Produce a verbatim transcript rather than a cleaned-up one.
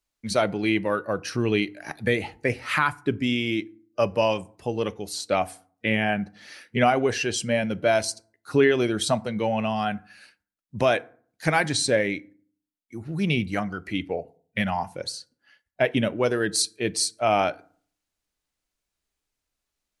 I believe are are truly, they they have to be above political stuff. And, you know, I wish this man the best. Clearly there's something going on, but can I just say, we need younger people in office, uh, you know, whether it's, it's, uh,